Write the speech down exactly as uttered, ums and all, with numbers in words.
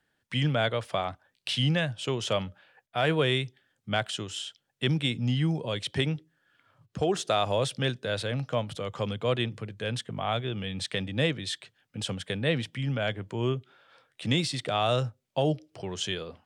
Bilmærker fra Kina, såsom Aiwei, Maxus, M G, Niu og Xpeng. Polestar har også meldt deres ankomst og er kommet godt ind på det danske marked med en skandinavisk, men som skandinavisk bilmærke både kinesisk ejet og produceret.